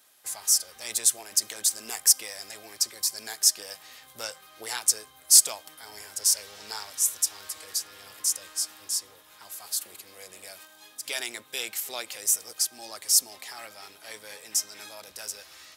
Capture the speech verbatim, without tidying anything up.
faster. They just wanted to go to the next gear, and they wanted to go to the next gear, but we had to stop and we had to say, well, now it's the time to go to the United States and see what, how fast we can really go. It's getting a big flight case that looks more like a small caravan over into the Nevada desert